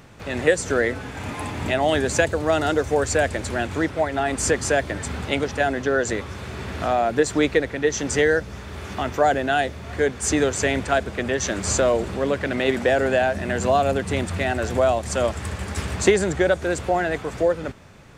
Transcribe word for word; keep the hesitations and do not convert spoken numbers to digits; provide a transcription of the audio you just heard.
in history, and only the second run under four seconds, ran three point nine six seconds, Englishtown, New Jersey. Uh, this weekend, the conditions here on Friday night could see those same type of conditions. So we're looking to maybe better that, and there's a lot of other teams can as well. So season's good up to this point. I think we're fourth in the